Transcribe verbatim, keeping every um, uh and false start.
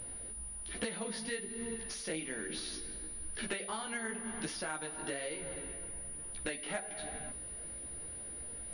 They hosted seders. They honored the Sabbath day. They kept